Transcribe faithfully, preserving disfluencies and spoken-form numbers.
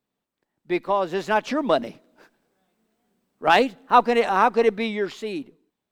Because it's not your money. Right? How can it, how could it be your seed?